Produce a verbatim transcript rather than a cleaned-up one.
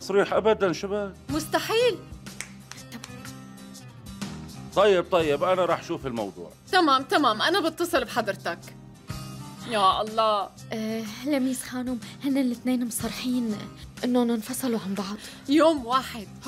تصريح ابدا شباب، مستحيل. طيب طيب انا راح اشوف الموضوع. تمام تمام انا بتصل بحضرتك. يا الله. آه لميس خانم هن الاثنين مصرحين انهم انفصلوا عن بعض يوم واحد.